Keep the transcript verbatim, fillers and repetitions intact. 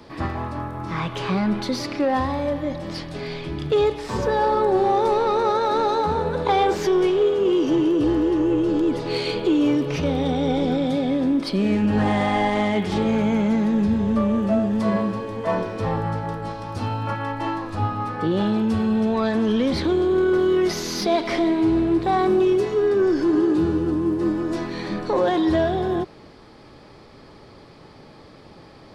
I can't describe it. It's so warm and sweet. You can't imagine. In one little second I knew what love